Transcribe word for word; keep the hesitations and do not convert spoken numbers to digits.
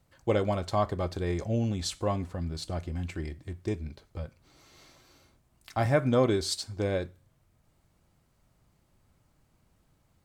what I want to talk about today only sprung from this documentary. It, it didn't, but I have noticed that